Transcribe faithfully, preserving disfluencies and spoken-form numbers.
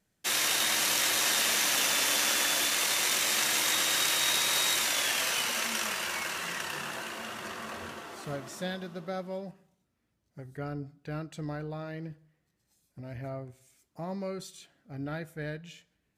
So I've sanded the bevel, I've gone down to my line, and I have almost a knife edge